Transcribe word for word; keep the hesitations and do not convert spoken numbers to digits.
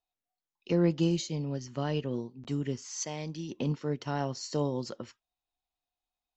Irrigation was vital due to sandy, infertile soils of